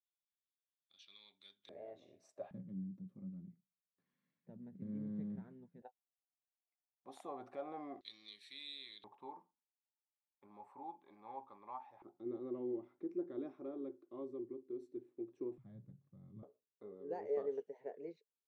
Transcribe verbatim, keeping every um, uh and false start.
عشان هو بجد ماشي، يستحق ان انت تتفرج عليه. طب ما تديني فكرة عنه كده. بص، هو بيتكلم ان في دكتور المفروض ان هو كان راح يح... انا انا لو حكيت لك عليه هحرق لك اعظم بلوت تويست ممكن تشوفه في حياتك، فلا. لا يعني ما تحرقليش